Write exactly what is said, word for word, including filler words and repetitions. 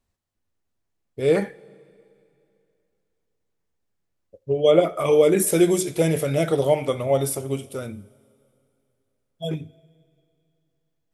ايه؟ هو لا، هو لسه ليه جزء تاني، فالنهايه كانت غامضه ان هو لسه في جزء تاني.